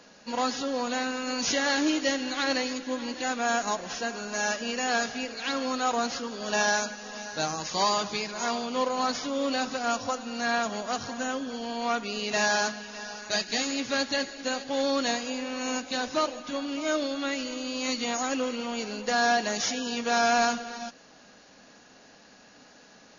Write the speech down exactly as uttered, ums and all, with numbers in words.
رَسُولًا شَاهِدًا عَلَيْكُمْ كَمَا أَرْسَلْنَا إِلَىٰ فِرْعَوْنَ رَسُولًا فَعَصَىٰ فِرْعَوْنُ الرَّسُولَ فَأَخَذْنَاهُ أَخْذًا وَبِيلًا فَكَيْفَ تَتَّقُونَ إِن كَفَرْتُمْ يَوْمًا يَجْعَلُ الْوِلْدَانَ شِيبًا